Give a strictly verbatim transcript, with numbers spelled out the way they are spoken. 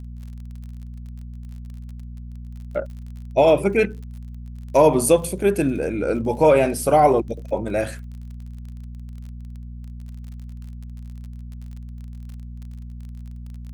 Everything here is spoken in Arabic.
اه فكره. اه بالظبط، فكره ال- ال- البقاء، يعني الصراع على البقاء من الاخر.